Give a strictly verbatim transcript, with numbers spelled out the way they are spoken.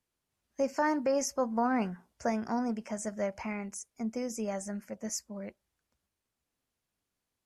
They find baseball boring, playing only because of their parents' enthusiasm for the sport.